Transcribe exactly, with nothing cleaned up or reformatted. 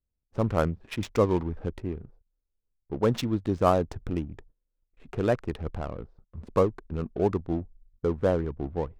Sometimes she struggled with her tears, but when she was desired to plead, she collected her powers and spoke in an audible though variable voice.